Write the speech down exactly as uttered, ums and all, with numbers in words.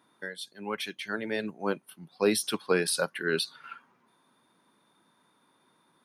in which a journeyman went from place to place after his